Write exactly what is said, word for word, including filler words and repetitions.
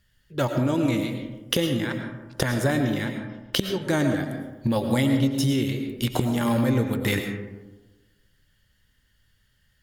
dok nonge Kenya, Tanzania ki Uganda ma weng gitye i kunyago me lobo del.